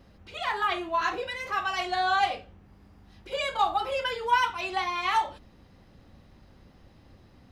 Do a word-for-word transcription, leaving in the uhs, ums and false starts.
พี่อะไรวะพี่ไม่ได้ทำอะไรเลยพี่บอกว่าพี่ไม่ว่างไปแล้ว